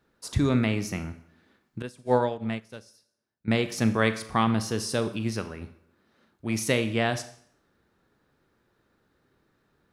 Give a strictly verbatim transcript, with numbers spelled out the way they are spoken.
It's too amazing. This world makes us makes and breaks promises so easily. We say yes